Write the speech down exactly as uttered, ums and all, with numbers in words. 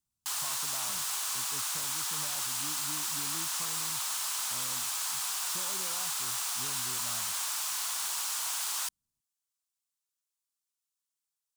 talk about it, it's transitioned now to you, you, you leave training, and shortly thereafter, you're in Vietnam.